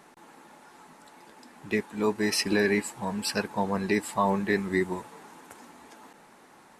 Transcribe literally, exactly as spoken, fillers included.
Diplobacillary forms are commonly found in vivo.